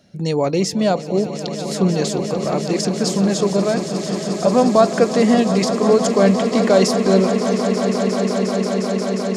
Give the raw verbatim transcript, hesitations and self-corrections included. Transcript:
दिखने वाले, इसमें आपको शून्य शो कर रहा है। आप देख सकते हैं शून्य शो कर रहा है। अब हम बात करते हैं डिस्क्लोज क्वांटिटी का। इस पर